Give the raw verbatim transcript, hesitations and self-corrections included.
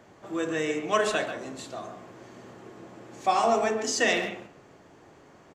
with a motorcycle install. Follow it the same.